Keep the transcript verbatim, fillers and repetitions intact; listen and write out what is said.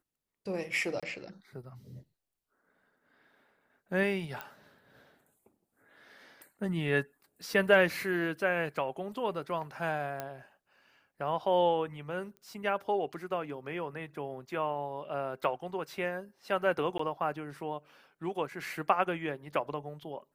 对，是的，是的。是的。哎呀，那你现在是在找工作的状态，然后你们新加坡我不知道有没有那种叫呃找工作签，像在德国的话，就是说如果是十八个月你找不到工作，